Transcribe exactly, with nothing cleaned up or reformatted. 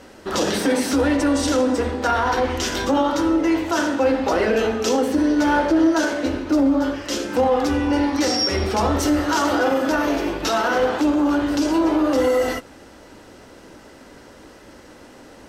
คนสวยๆเจ้าชู้จะตายพอได้ฟังบ่อยๆเรื่องตัวสลาตัวลักติดตัวผมนั้นยังไม่พร้อมจะเอาอะไรมาพูด